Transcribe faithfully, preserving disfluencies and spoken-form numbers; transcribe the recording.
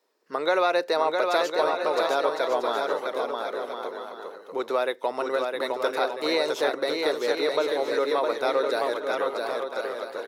મંગળવારે તેમાં પચાસ પોઈન્ટનો વધારો કરવામાં આવ્યો હતો. બુધવારે કોમનવેલ્થ બેંક તથા એ એન ઝેડ બેંકે વેરિયેબલ હોમ લોનમાં વધારો જાહેર કર્યો હતો.